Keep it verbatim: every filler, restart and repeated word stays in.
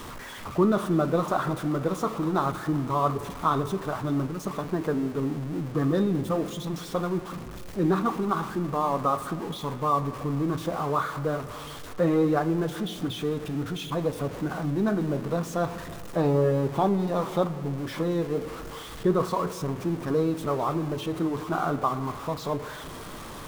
كنا في المدرسه احنا في المدرسه كلنا عارفين بعض. على فكره احنا المدرسه بتاعتنا كان جمال مساوي خصوصا في الثانوي ان احنا كلنا عارفين بعض، عارفين اسر بعض، كلنا فئه واحده. آه يعني ما فيش مشاكل، ما فيش حاجه فاتنقلنا من المدرسه آه ثانيه شاب مشاغب كده ساقط سنتين ثلاثه لو عامل مشاكل واتنقل بعد ما اتفصل.